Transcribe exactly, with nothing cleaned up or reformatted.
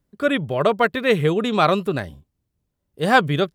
କରି ବଡ଼ ପାଟିରେ ହେଉଡ଼ି ମାରନ୍ତୁ ନାହିଁ, ଏହା ବିରକ୍ତିକର।